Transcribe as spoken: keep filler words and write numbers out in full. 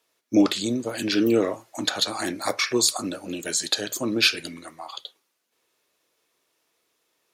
Modin war Ingenieur und hatte einen Abschluss an der Universität von Michigan gemacht.